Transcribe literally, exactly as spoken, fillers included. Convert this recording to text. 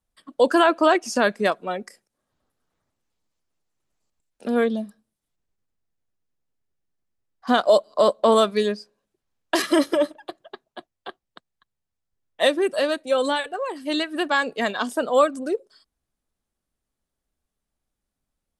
O kadar kolay ki şarkı yapmak. Öyle. Ha o, o- olabilir. Evet evet, yollarda var. Hele bir de ben yani aslen Orduluyum.